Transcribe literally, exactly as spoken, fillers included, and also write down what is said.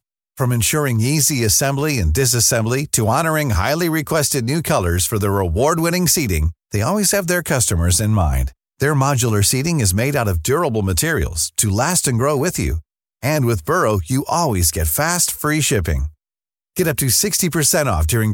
From ensuring easy assembly and disassembly to honoring highly requested new colors for their award-winning seating, they always have their customers in mind. Their modular seating is made out of durable materials to last and grow with you. And with Burrow, you always get fast, free shipping. Get up to sixty percent off during